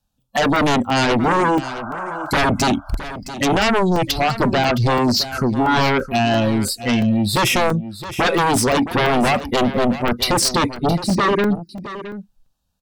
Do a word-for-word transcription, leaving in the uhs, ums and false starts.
Evan and I really go deep. And not only talk about his career as a musician, what it was like growing up in an artistic incubator,